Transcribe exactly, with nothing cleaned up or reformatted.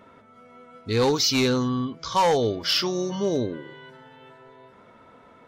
流星透书目。